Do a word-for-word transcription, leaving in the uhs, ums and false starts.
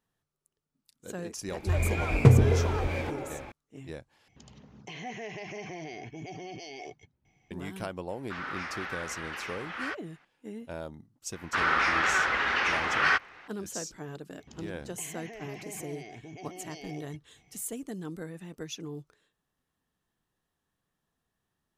So it's the ultimate form of manipulation. Yeah. yeah. And wow. you came along in, in two thousand three. Yeah. yeah. Um, seventeen years later. And I'm it's, so proud of it. I'm yeah. just so proud to see what's happened and to see the number of Aboriginal